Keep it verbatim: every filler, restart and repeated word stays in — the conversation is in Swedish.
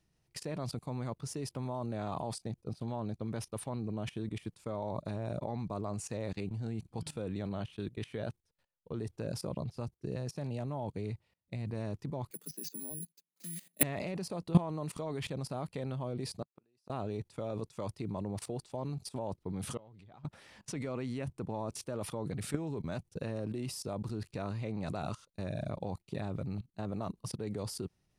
Sedan så kommer vi ha precis de vanliga avsnitten som vanligt, de bästa fonderna tjugo tjugotvå, eh, ombalansering, hur gick portföljerna tjugo tjugoett och lite sådant. Så att eh, sen i januari är det tillbaka precis som vanligt. Mm. Eh, är det så att du har någon fråga och känner så här, okej okay, nu har jag lyssnat på Lisa här i två över två timmar, de har fortfarande inte svarat på min fråga, så går det jättebra att ställa frågan i forumet. Eh, Lisa brukar hänga där eh, och även, även andra, så det går super.